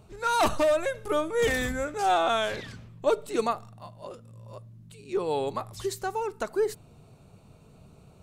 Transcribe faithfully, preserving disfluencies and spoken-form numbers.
No, l'improvviso, dai. Oddio, ma... Oddio, ma questa volta questo...